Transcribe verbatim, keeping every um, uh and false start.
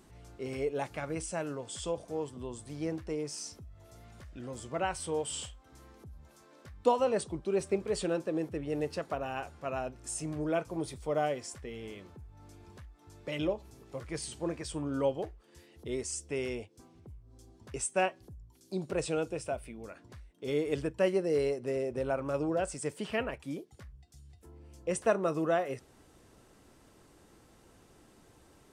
eh, la cabeza, los ojos, los dientes, los brazos. Toda la escultura está impresionantemente bien hecha para, para simular como si fuera este pelo, porque se supone que es un lobo. Este, está impresionante esta figura. Eh, el detalle de, de, de la armadura, si se fijan aquí, esta armadura es